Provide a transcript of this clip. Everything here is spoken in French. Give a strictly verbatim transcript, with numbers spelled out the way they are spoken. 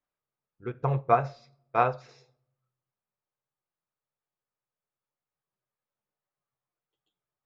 Le temps passe, passe.